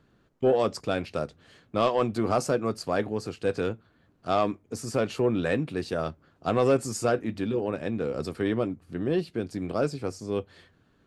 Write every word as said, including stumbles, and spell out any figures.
Vorortskleinstadt. Na, und du hast halt nur zwei große Städte. Ähm, es ist halt schon ländlicher. Andererseits ist es halt Idylle ohne Ende. Also für jemanden wie mich, ich bin siebenunddreißig, weißt du so,